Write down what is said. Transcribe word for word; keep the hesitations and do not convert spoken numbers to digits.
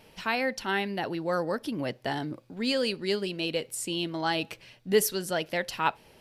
entire time that we were working with them really, really made it seem like this was like their top